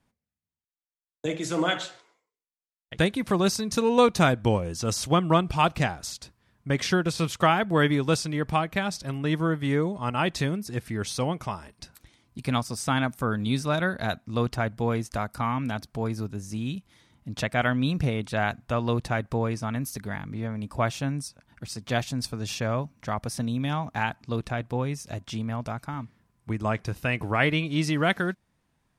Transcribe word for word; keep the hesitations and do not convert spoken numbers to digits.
Thank you so much. Thank you for listening to the Low Tide Boys, a swim run podcast. Make sure to subscribe wherever you listen to your podcast and leave a review on iTunes if you're so inclined. You can also sign up for our newsletter at low tide boys dot com. That's boys with a Z. And check out our meme page at The Low Tide Boys on Instagram. If you have any questions or suggestions for the show, drop us an email at low tide boys at gmail dot com. We'd like to thank Writing Easy Record.